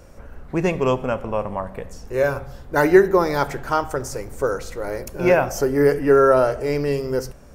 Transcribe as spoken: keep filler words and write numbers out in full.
we think will open up a lot of markets. Yeah. Now you're going after conferencing first, right? Uh, yeah. So you're, you're uh, aiming this